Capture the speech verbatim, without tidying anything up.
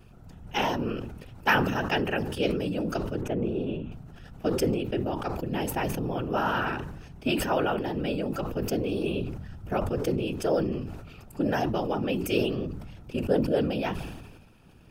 ต่างพากันรังเกียจไม่ยุ่งกับพจนีพจนีไปบอกกับคุณนายสายสมรว่าที่เขาเหล่านั้นไม่ยุ่งกับพจนีเพราะพจนีจนคุณนายบอกว่าไม่จริงที่เพื่อนๆไม่อยาก